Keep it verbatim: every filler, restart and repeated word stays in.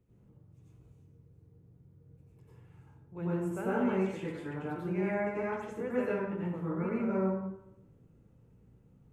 When sunlight streaks from jumps in the air, the opposite rhythm and for Marimbo.